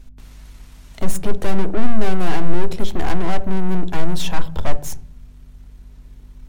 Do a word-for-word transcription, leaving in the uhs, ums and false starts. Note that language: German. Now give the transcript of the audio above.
Es gibt eine Unmenge an möglichen Anordnungen eines Schachbretts.